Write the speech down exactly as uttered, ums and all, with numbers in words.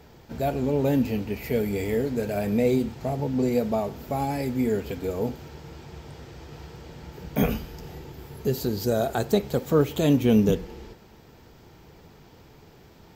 I've got a little engine to show you here that I made probably about five years ago. This is, uh, I think, the first engine that